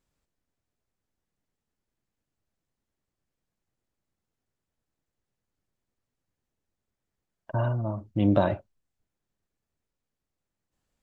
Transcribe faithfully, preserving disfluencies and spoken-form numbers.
啊，明白。